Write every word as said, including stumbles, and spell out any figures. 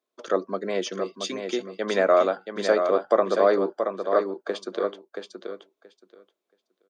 ohtralt magneesiumi, tsinki ja mineraale, mis aitavad parandada aju, parandada aju kestetööd, kestetööd, kestetööd.